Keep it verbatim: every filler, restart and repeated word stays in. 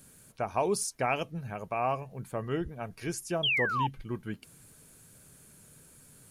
Der Haus, Garten, Herbar und Vermögen an Christian Gottlieb Ludwig.